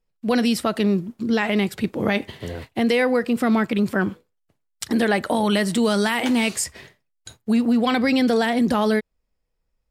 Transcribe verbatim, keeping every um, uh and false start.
one of these fucking Latinx people, right? Yeah. And they're working for a marketing firm. And they're like, oh, let's do a Latinx. We we want to bring in the Latin dollar.